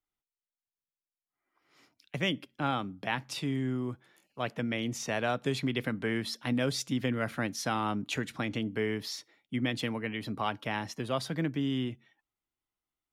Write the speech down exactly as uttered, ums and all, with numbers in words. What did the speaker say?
I think um, back to like the main setup, there's going to be different booths. I know Stephen referenced some church planting booths. You mentioned we're going to do some podcasts. There's also going to be